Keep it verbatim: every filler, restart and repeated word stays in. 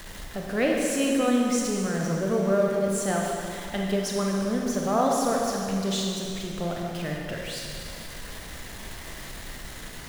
A great sea-going steamer is a little world in itself and gives one a glimpse of all sorts and conditions of people and characters.